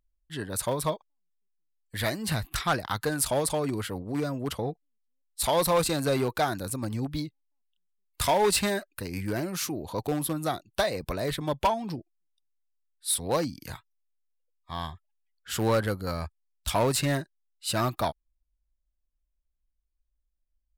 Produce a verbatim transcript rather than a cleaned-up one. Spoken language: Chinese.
指着曹操，人家他俩跟曹操又是无冤无仇，曹操现在又干得这么牛逼，陶谦给袁术和公孙瓒带不来什么帮助，所以呀、啊，啊，说这个陶谦想搞